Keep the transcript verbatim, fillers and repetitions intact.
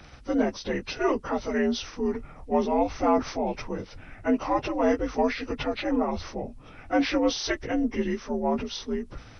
The next day, too, Catherine's food was all found fault with, and caught away before she could touch a mouthful, and she was sick and giddy for want of sleep.